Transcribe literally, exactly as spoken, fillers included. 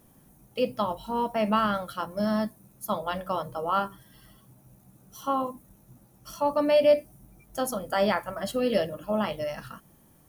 ติดต่อพ่อไปบ้างค่ะเมื่อสองวันก่อนแต่ว่าพ่อพ่อก็ไม่ได้จะสนใจอยากจะมาช่วยเหลือหนูเท่าไรเลยอะค่ะ